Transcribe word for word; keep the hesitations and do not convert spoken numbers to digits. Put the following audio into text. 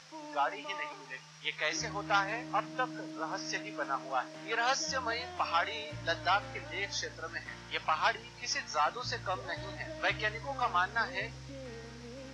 गाड़ी ही नहीं मिलेगी। ये कैसे होता है, अब तक रहस्य ही बना हुआ है। ये रहस्यमय पहाड़ी लद्दाख के लेह क्षेत्र में है। ये पहाड़ी किसी जादू से कम नहीं है। वैज्ञानिकों का मानना है